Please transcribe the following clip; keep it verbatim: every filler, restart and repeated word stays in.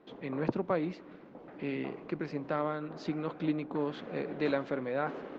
en nuestro país eh, que presentaban signos clínicos eh, de la enfermedad.